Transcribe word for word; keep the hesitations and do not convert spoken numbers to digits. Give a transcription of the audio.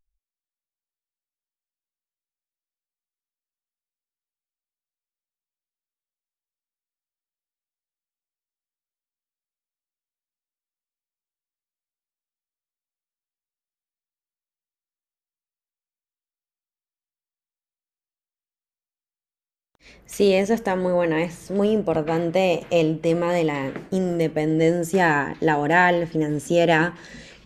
Sí, eso está muy bueno. Es muy importante el tema de la independencia laboral, financiera.